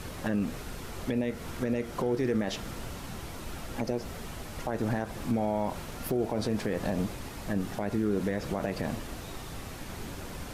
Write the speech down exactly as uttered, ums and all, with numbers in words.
and when I when I go to the match, I just try to have more full concentrate and and try to do the best what I can.